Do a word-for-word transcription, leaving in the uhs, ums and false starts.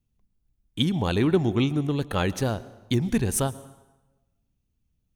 ഈ മലയുടെ മുകളിൽ നിന്നുള്ള കാഴ്ച എന്ത് രസാ!